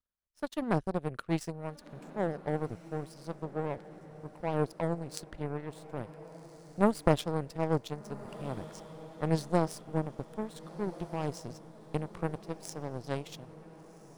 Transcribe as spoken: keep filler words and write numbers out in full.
Such a method of increasing one's control over the forces of the world requires only superior strength, no special intelligence and mechanics, and is thus one of the first crude devices in a primitive civilization.